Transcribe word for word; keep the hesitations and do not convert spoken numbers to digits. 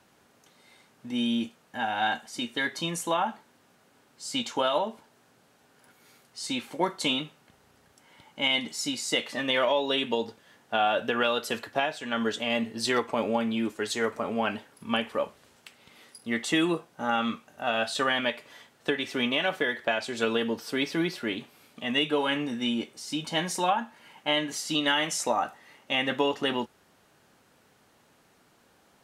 the uh, C thirteen slot, C twelve, C fourteen, and C six, and they are all labeled uh, the relative capacitor numbers and zero point one U for zero point one micro. Your two um, uh, ceramic thirty-three nanofarad capacitors are labeled three three three, and they go in the C ten slot and the C nine slot, and they're both labeled